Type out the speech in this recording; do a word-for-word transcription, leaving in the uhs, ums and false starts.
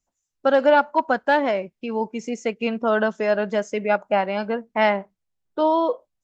पर अगर आपको पता है कि वो किसी सेकंड थर्ड अफेयर जैसे भी आप कह रहे हैं अगर है, तो